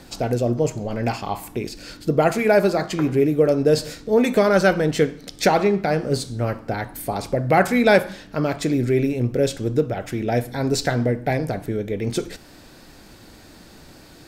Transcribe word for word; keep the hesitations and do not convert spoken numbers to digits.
So that is almost one and a half days. So the battery life is actually really good on this. The only con, as I've mentioned, charging time is not that fast, but battery life, I'm actually really impressed with the battery life and the standby time that we were getting. So